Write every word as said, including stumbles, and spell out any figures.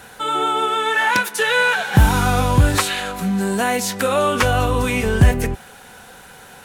After hours, when the lights go low, we let the